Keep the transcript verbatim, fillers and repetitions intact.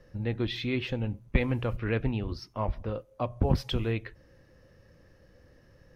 negotiation and payment of revenues of the apostolic